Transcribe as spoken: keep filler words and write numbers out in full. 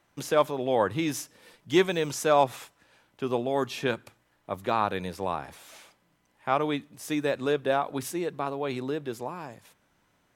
himself to the Lord. He's given himself to the lordship of God in his life. How do we see that lived out? We see it by the way he lived his life.